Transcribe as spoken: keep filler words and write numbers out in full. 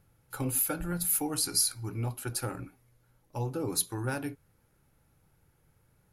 Confederate forces would not return, although sporadic